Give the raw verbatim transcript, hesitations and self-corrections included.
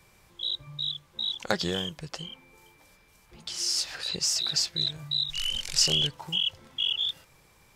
Ok, il est pété. Mais qu'est-ce que c'est quoi ce bruit là? Personne de coup.